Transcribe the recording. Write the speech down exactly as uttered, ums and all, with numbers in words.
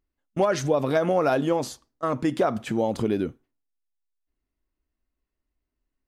Moi, je vois vraiment l'alliance impeccable, tu vois, entre les deux.